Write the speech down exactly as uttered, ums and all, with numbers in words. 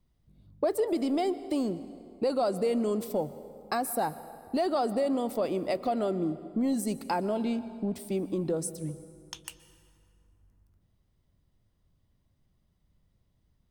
Wetin be the main thing Lagos dey known for? Answer: Lagos dey known for im economy, music and Nollywood film industry.